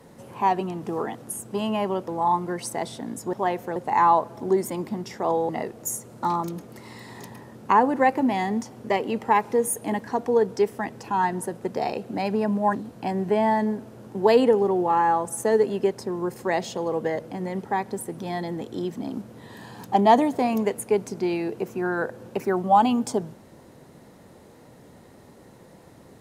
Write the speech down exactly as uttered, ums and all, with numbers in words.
having endurance, being able to longer sessions with play for without losing control notes. Um, I would recommend that you practice in a couple of different times of the day, maybe a morning, and then wait a little while so that you get to refresh a little bit, and then practice again in the evening. Another thing that's good to do if you're if you're wanting to